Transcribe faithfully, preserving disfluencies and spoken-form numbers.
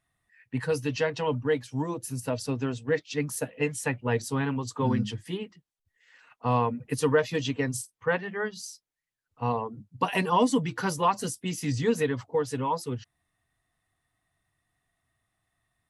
because the jejunum breaks roots and stuff. So there's rich insect, insect life. So animals go mm. in to feed. Um, it's a refuge against predators. Um, but and also because lots of species use it, of course, it also